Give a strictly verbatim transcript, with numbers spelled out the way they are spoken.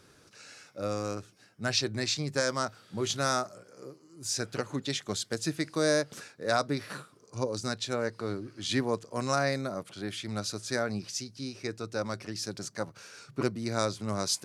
Naše dnešní téma možná se trochu těžko specifikuje. Já bych ho označil jako život online a především na sociálních sítích. Je to téma, který se dneska probíhá z mnoha stran.